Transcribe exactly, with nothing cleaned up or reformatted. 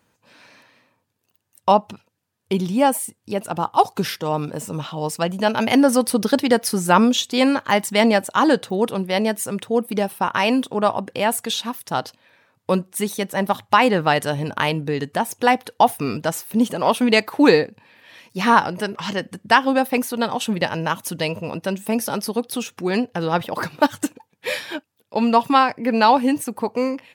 Ob Elias jetzt aber auch gestorben ist im Haus, weil die dann am Ende so zu dritt wieder zusammenstehen, als wären jetzt alle tot und wären jetzt im Tod wieder vereint, oder ob er es geschafft hat und sich jetzt einfach beide weiterhin einbildet. Das bleibt offen. Das finde ich dann auch schon wieder cool. Ja, und dann oh, darüber fängst du dann auch schon wieder an nachzudenken und dann fängst du an zurückzuspulen, also habe ich auch gemacht, um nochmal genau hinzugucken,